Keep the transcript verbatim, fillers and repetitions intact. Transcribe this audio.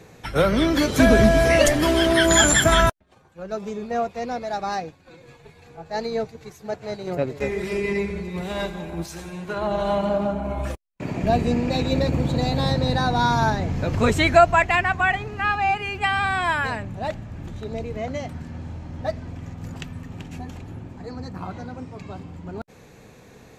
जो लोग दिल में होते हैं ना मेरा भाई, पता नहीं हो कि किस्मत में नहीं होते। अगर जिंदगी में खुश रहना है मेरा भाई तो खुशी को पटाना पड़ेगा मेरी जान। खुशी मेरी रहने। अरे मुझे धावताना पण बनवा